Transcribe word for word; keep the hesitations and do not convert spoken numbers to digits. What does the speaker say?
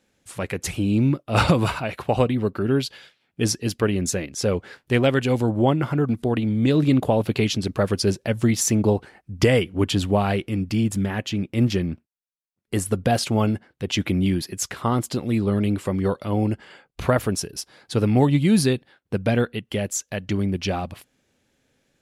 like a team of high quality recruiters is is pretty insane. So they leverage over one hundred forty million qualifications and preferences every single day, which is why Indeed's matching engine is the best one that you can use. It's constantly learning from your own preferences. So the more you use it, the better it gets at doing the job